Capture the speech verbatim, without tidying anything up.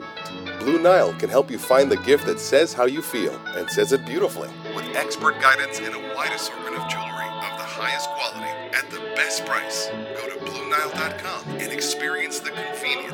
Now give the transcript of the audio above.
Blue Nile can help you find the gift that says how you feel and says it beautifully. With expert guidance and a wide assortment of jewelry of the highest quality at the best price. Go to Blue Nile dot com and experience the convenience